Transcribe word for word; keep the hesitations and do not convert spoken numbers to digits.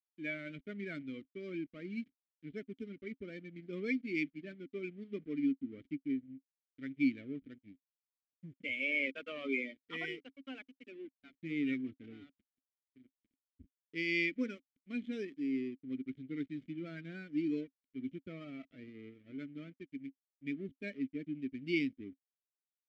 la, nos está mirando todo el país, nos está escuchando el país por la M mil doscientos veinte y mirando todo el mundo por YouTube, así que tranquila, vos tranquila. Sí, está todo bien. Ahora esta cosa a la gente le gusta. Sí, le gusta, le gusta. Eh, bueno, más allá de, de, como te presentó recién Silvana, digo, lo que yo estaba eh, hablando antes, que me, me gusta el teatro independiente.